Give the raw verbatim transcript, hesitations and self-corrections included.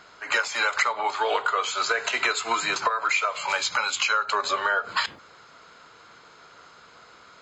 I guess he'd have trouble with roller coasters. That kid gets woozy at barbershops when they spin his chair towards the mirror.